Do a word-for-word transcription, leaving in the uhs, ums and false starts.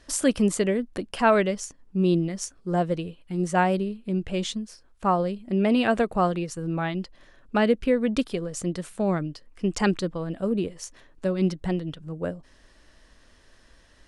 Justly considered that cowardice, meanness, levity, anxiety, impatience, folly, and many other qualities of the mind might appear ridiculous and deformed, contemptible and odious, though independent of the will.